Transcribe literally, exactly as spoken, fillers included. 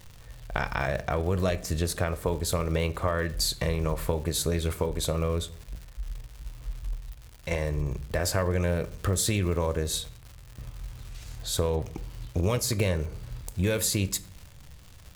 I, I would like to just kind of focus on the main cards and, you know, focus, laser focus on those. And that's how we're gonna proceed with all this. So once again, U F C